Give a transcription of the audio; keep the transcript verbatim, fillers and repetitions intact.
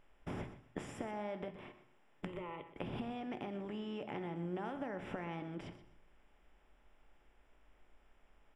said that him and Lee and another friend